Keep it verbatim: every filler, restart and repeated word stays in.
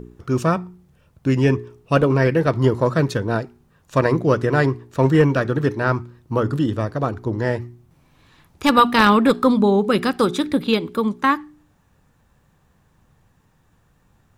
tư pháp. Tuy nhiên, hoạt động này đang gặp nhiều khó khăn trở ngại. Phản ánh của Tiến Anh, phóng viên Đài Tiếng nói Việt Nam, mời quý vị và các bạn cùng nghe. Theo báo cáo được công bố bởi các tổ chức thực hiện công tác